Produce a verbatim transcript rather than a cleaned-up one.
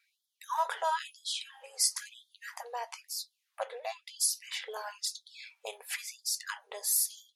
Arklay initially studied mathematics, but later specialized in physics under C.